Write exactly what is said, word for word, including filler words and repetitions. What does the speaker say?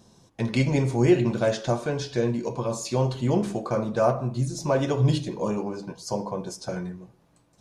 Entgegen den vorherigen drei Staffeln stellen die Operación Triunfo-Kandidaten dieses Mal jedoch nicht den Eurovision Song Contest Teilnehmer.